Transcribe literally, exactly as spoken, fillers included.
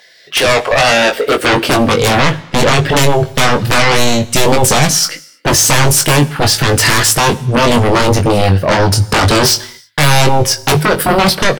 job of evoking the era. The opening felt very Demons-esque. The soundscape was fantastic, really reminded me of old Dudders. And I thought for the most part